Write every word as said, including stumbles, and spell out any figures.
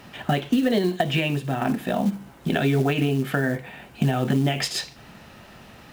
Like, even in a James Bond film, you know, you're waiting for, you know, the next